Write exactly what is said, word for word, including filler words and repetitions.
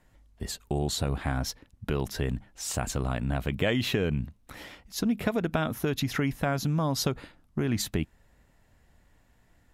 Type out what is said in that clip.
This also has built-in satellite navigation. It's only covered about thirty-three thousand miles, so really speak.